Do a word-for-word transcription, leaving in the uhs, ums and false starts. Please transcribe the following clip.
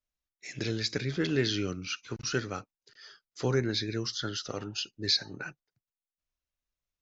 Entre les terribles lesions que observà foren els greus trastorns de sagnat.